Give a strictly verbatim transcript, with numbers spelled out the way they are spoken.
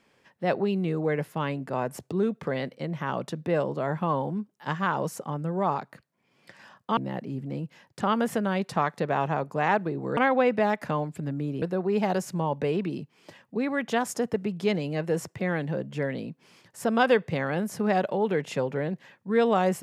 that we knew where to find God's blueprint in how to build our home, a house on the rock. On that evening, Thomas and I talked about how glad we were on our way back home from the meeting that we had a small baby. We were just at the beginning of this parenthood journey. Some other parents who had older children realized